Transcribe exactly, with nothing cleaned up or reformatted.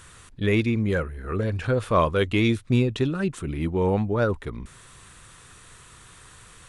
Lady Muriel and her father gave me a delightfully warm welcome.